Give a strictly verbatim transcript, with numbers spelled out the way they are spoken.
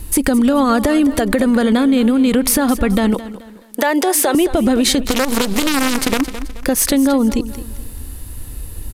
మాసికంలో ఆదాయం తగ్గడం వలన నేను నిరుత్సాహపడ్డాను. దాంతో సమీప భవిష్యత్తులో వృద్ధిని ఊహించడం కష్టంగా ఉంది.